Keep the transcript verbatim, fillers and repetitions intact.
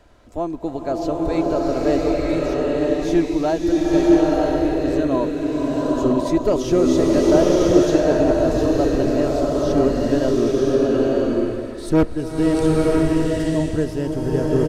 Conforme convocação feita através do ofício circular trinta e um dezenove. Solicito ao senhor secretário que proceda a habilitação da presença do senhor vereador. Senhor presidente, não presente o vereador